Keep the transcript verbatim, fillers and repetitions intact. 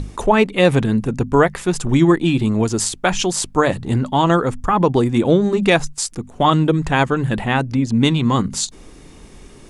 Quite evident that the breakfast we were eating was a special spread in honor of probably the only guests the Quondam Tavern had had these many months.